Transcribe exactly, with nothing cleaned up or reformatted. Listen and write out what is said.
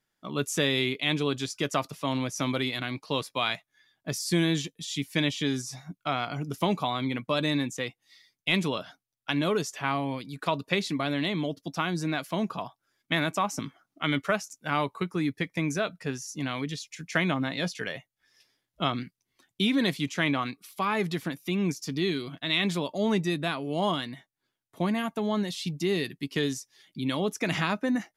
uh, let's say Angela just gets off the phone with somebody and I'm close by. As soon as she finishes uh, the phone call, I'm going to butt in and say, Angela, I noticed how you called the patient by their name multiple times in that phone call. Man, that's awesome. I'm impressed how quickly you pick things up because, you know, we just tr- trained on that yesterday. Um, even if you trained on five different things to do and Angela only did that one, point out the one that she did because you know what's going to happen?